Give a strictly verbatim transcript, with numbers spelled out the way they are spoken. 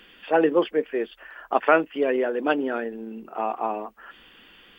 sale dos veces a Francia y a Alemania en, a, a,